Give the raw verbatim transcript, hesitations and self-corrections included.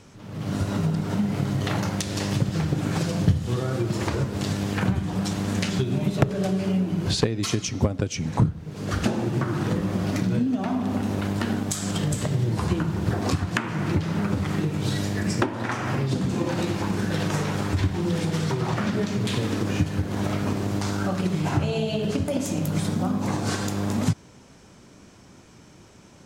sedici e cinquantacinque. No. Ok, e che paese è questo qua?